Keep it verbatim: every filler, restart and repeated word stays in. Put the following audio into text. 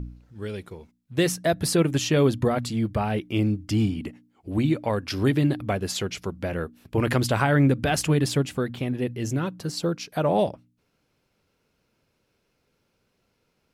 Really cool. This episode of the show is brought to you by Indeed. We are driven by the search for better. But when it comes to hiring, the best way to search for a candidate is not to search at all.